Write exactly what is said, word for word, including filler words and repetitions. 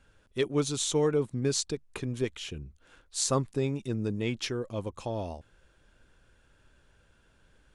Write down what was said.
It was a sort of mystic conviction, something in the nature of a call.